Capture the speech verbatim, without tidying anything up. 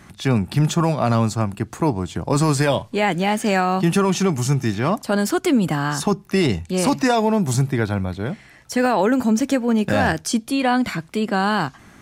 증 김초롱 아나운서와 함께 풀어보죠. 어서 오세요. 예, 안녕하세요. 김초롱 씨는 무슨 띠죠? 저는 소띠입니다. 소띠. 예. 소띠하고는 무슨 띠가 잘 맞아요? 제가 얼른 검색해보니까 네. 쥐띠랑 닭띠가